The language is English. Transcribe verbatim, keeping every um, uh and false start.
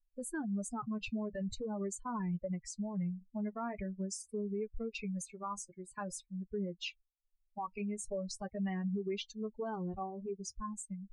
The sun was not much more than two hours high the next morning when a rider was slowly approaching Mister Rossiter's house from the bridge, walking his horse like a man who wished to look well at all he was passing.